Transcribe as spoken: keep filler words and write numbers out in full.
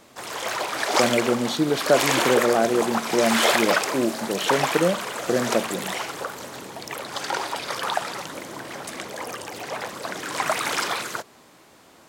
Quan el domicili està dintre de l'àrea d'influència u del centre, trenta punts.